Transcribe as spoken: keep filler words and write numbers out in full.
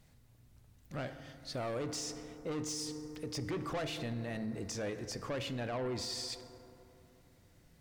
Right. So it's it's it's a good question, and it's a it's a question that always